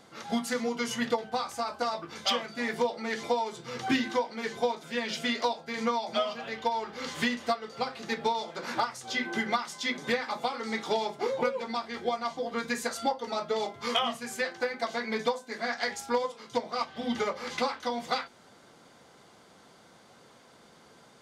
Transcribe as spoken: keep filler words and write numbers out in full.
Goûte ces mots de suite, on passe à table. Tiens, dévore mes proses, picore mes prods. Viens, je vis hors des normes. Moi je décolle, vite, t'as le plat qui déborde. Astique, puis mastique, bien, avale mes groves. Plein de marijuana pour le dessert, moi comme ma dope. Oui, c'est certain qu'avec mes dos, tes reins explosent. Ton rap boude, claque en vrac.